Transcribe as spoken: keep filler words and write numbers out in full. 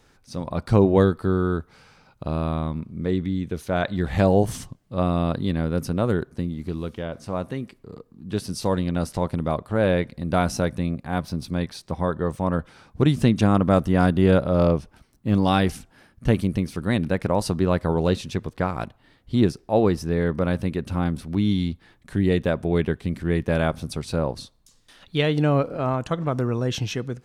some a coworker, um, maybe the fact your health. Uh, you know, that's another thing you could look at. So I think just in starting and us talking about Craig and dissecting absence makes the heart grow fonder. What do you think, John, about the idea of in life taking things for granted? That could also be like a relationship with God. He is always there, but I think at times we create that void or can create that absence ourselves. Yeah, you know, uh, talking about the relationship with